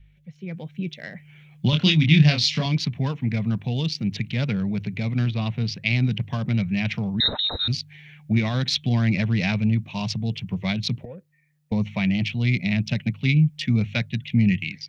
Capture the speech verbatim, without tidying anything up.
foreseeable future. Luckily, we do have strong support from Governor Polis, and together with the Governor's Office and the Department of Natural Resources, we are exploring every avenue possible to provide support, both financially and technically, to affected communities.